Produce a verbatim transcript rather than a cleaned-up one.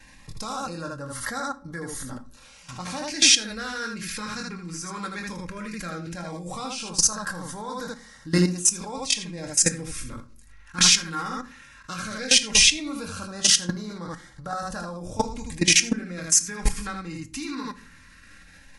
אלא דווקא באופנה. אחת לשנה נפתחת במוזיאון המטרופוליטן תערוכה שעושה כבוד ליצירות של מעצב אופנה. השנה, אחרי שלושים וחמש שנים בה התערוכות הוקדשו למעצבי אופנה מעטים,